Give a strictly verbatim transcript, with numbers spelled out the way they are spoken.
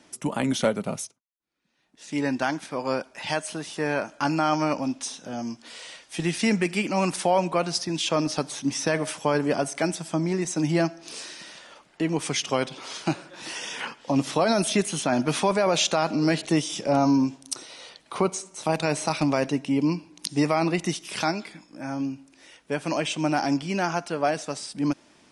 du eingeschaltet hast. Vielen Dank für eure herzliche Annahme und ähm, für die vielen Begegnungen vor dem Gottesdienst schon. Es hat mich sehr gefreut. Wir als ganze Familie sind hier irgendwo verstreut und freuen uns, hier zu sein. Bevor wir aber starten, möchte ich ähm, kurz zwei, drei Sachen weitergeben. Wir waren richtig krank. Ähm, wer von euch schon mal eine Angina hatte, weiß, was wie man